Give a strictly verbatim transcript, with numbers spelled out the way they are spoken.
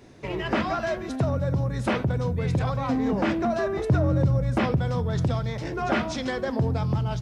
Con le pistole non risolvono questioni, con le pistole non risolvono questioni, giaccine de muda ma